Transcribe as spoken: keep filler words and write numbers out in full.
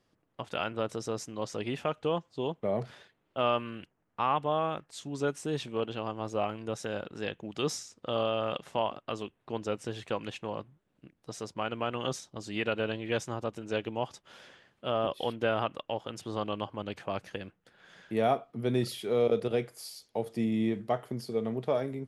Auf der einen Seite ist das ein Nostalgiefaktor, so. Klar. Ähm, aber zusätzlich würde ich auch einfach sagen, dass er sehr gut ist. Äh, vor, also grundsätzlich, ich glaube nicht nur, dass das meine Meinung ist. Also jeder, der den gegessen hat, hat den sehr gemocht. Äh, Ich, und der hat auch insbesondere nochmal eine Quarkcreme. ja, wenn ich äh, direkt auf die Backkünste deiner Mutter eingehen